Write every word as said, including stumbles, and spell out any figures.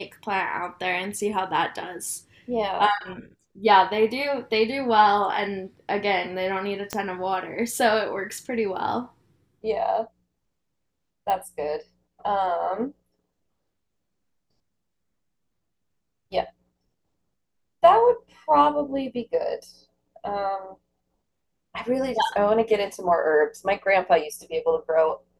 eggplant out there and see how that does. Yeah. Um, yeah, they do they do well, and again, they don't need a ton of water, so it works pretty well. Yeah, that's good. Um, yeah, that would probably be good. Um, I really just I want to get into more herbs. My grandpa used to be able to grow